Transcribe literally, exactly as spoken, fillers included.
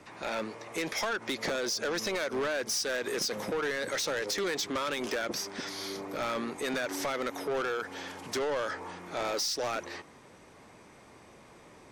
Um, in part because everything I'd read said it's a quarter, or sorry, a two-inch mounting depth um, in that five and a quarter door uh, slot.